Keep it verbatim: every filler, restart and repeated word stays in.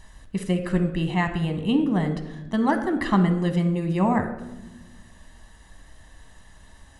If they couldn't be happy in England, then let them come and live in New York.